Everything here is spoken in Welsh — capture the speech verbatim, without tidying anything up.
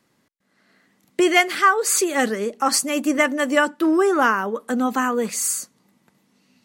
Bydd e'n haws i yrru os wnei di ddefnyddio dwy law yn ofalus.